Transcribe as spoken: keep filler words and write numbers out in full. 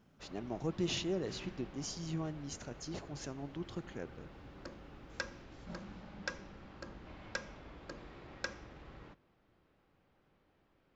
finalement repêché à la suite de décisions administratives concernant d'autres clubs.